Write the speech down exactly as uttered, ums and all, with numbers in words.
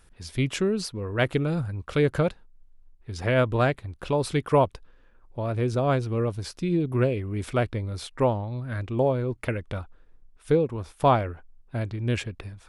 His features were regular and clear-cut, his hair black and closely cropped, while his eyes were of a steel gray, reflecting a strong and loyal character, filled with fire and initiative.